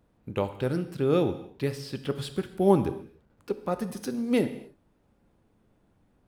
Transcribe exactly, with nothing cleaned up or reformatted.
ڈاکٹرن ترٛٲو test strips پیٹھ پۄند تہٕ پتہٕ دژٕن مےٚ۔